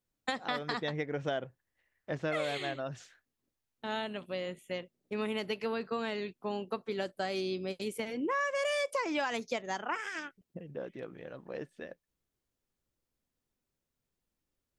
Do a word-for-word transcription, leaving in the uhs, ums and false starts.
a dónde tienes que cruzar. Eso es lo de menos. Ah, no puede ser. Imagínate que voy con el, con un copiloto ahí y me dice, no, derecha, y yo a la izquierda, ¡ra! Ay, no, Dios mío, no puede ser.